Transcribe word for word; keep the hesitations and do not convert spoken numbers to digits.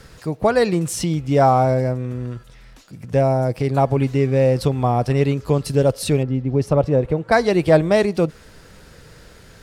Qual è l'insidia um, da, che il Napoli deve insomma tenere in considerazione di, di questa partita? Perché è un Cagliari che ha il merito